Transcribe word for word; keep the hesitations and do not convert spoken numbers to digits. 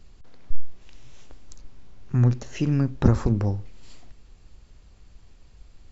мультфильмы про футбол